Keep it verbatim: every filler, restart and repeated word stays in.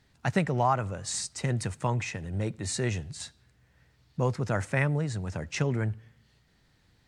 I think a lot of us tend to function and make decisions, both with our families and with our children,